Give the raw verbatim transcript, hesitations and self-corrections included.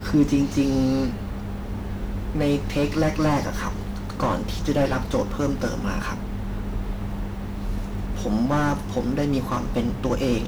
คือจริงๆในเทคแรกๆอะครับก่อนที่จะได้รับโจทย์เพิ่มเติมมาครับผมว่าผมได้มีความเป็นตัวเอง